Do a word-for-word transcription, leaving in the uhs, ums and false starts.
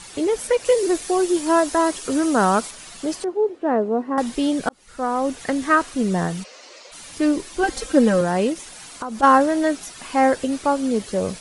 In a second before he heard that remark, Mister Hoopdriver had been a proud and happy man. To particularize, a baronet's hair incognito,